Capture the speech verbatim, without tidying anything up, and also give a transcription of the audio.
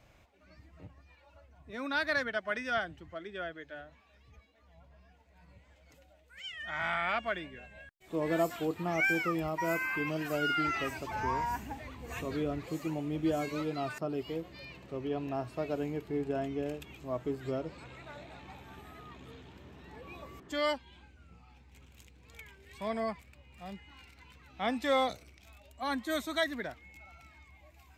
એવું ના કરે બેટા, પડી જવાય અંશુ, પડી જવાય बेटा। हाँ पड़ी गया। तो अगर आप कोट ना आते तो यहाँ पे आप कैमल राइड भी कर सकते हो। तो अभी अंशु की मम्मी भी आ गई है नाश्ता लेके, तो अभी हम नाश्ता करेंगे फिर जाएंगे वापस घर। अंशु सोनो अंशु अंशु શું ખાય છે બેટા?